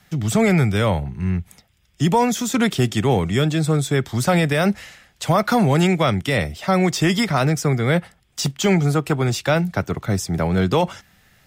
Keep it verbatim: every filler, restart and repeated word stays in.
무성했는데요. 음, 이번 수술을 계기로 류현진 선수의 부상에 대한 정확한 원인과 함께 향후 재기 가능성 등을 집중 분석해보는 시간 갖도록 하겠습니다. 오늘도